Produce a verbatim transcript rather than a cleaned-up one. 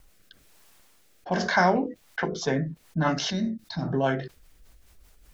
Porthcawl, twpsyn, Nanllyn, tabloid.